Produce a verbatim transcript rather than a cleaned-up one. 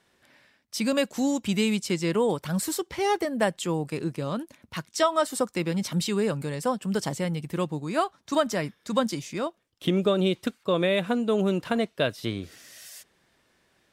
지금의 구비대위 체제로 당 수습해야 된다 쪽의 의견, 박정아 수석 대변인 잠시 후에 연결해서 좀 더 자세한 얘기 들어보고요. 두 번째, 두 번째 이슈요. 김건희 특검의 한동훈 탄핵까지.